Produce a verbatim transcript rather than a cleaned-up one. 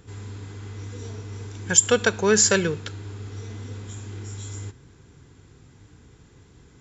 а что такое салют